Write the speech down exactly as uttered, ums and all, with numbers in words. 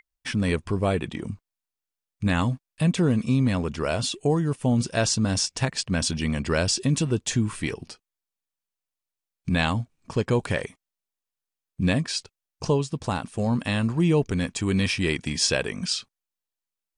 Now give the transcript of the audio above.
they have provided you. Now, enter an email address or your phone's S M S text messaging address into the To field. Now, click OK. Next, close the platform and reopen it to initiate these settings.